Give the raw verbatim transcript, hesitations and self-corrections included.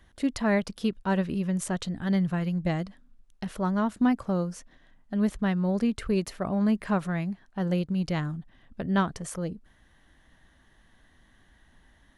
Too tired to keep out of even such an uninviting bed, I flung off my clothes, and with my moldy tweeds for only covering, I laid me down, but not to sleep.